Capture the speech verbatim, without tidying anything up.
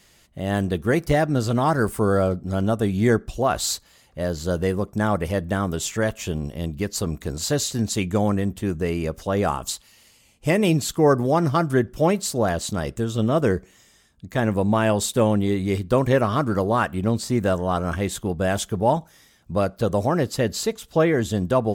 And uh, great to have him as an Otter for uh, another year plus, as uh, they look now to head down the stretch and, and get some consistency going into the uh, playoffs. Henning scored one hundred points last night. There's another kind of a milestone. You, you don't hit one hundred a lot. You don't see that a lot in high school basketball. But uh, the Hornets had six players in double